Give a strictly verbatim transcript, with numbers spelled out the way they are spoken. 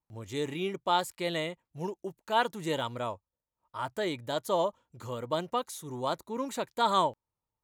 म्हजें रीण पास केलें म्हूण उपकार तुजे रामराव. आतां एकदाचो घर बांदपाक सुरवात करूंक शकतां हांव.